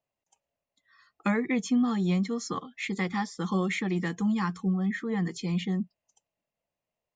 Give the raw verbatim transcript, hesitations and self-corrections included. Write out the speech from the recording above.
而日清贸易研究所是在他死后设立的东亚同文书院的前身。